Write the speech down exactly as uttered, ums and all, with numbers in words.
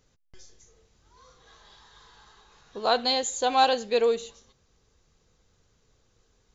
ладно я сама разберусь